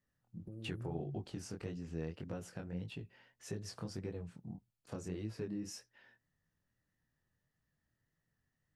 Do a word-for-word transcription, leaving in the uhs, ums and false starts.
Tipo, o Hum, que isso quer dizer é que basicamente, se eles conseguirem fazer isso, eles